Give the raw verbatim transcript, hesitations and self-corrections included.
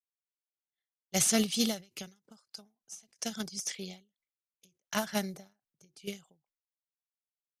La seule ville avec un important secteur industriel est Aranda de Duero.